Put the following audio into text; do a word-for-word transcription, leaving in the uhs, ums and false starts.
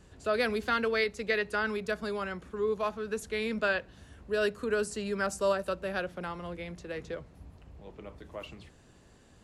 So again, we found a way to get it done. We definitely want to improve off of this game, but really kudos to UMass Lowell. I thought they had a phenomenal game today too. We'll open up the questions.